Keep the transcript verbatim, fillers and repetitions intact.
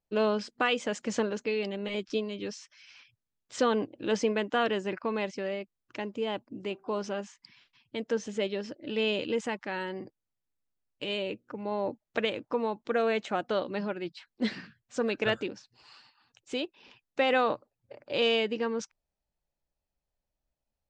Los paisas, que son los que viven en Medellín, ellos son los inventadores del comercio de cantidad de cosas. Entonces ellos le, le sacan eh, como, pre- como provecho a todo, mejor dicho. Son muy creativos, ¿sí? Pero eh, digamos